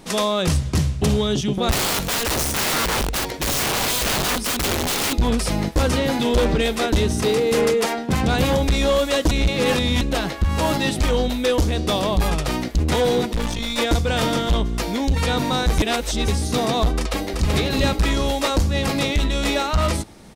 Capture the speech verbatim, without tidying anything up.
voz, o anjo vai amigos, fazendo prevalecer. Caiu-me ouve à direita, onde ao meu redor. Ombros de Abraão, nunca mais grátis só. Ele abriu o mar vermelho e aos